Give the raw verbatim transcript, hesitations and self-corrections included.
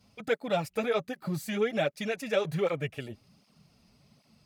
ମୁଁ ତାକୁ ରାସ୍ତାରେ ଅତି ଖୁସି ହୋଇ ନାଚି ନାଚି ଯାଉଥିବାର ଦେଖିଲି।